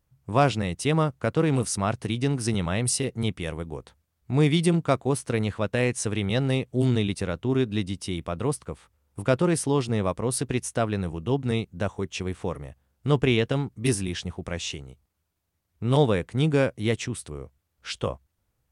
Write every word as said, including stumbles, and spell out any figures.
Важная тема, которой мы в Smart Reading занимаемся не первый год. Мы видим, как остро не хватает современной умной литературы для детей и подростков, в которой сложные вопросы представлены в удобной, доходчивой форме, но при этом без лишних упрощений. Новая книга «Я чувствую, что…»